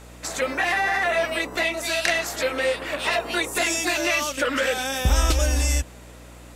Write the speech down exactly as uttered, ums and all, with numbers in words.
Everything's an instrument. Everything's an instrument.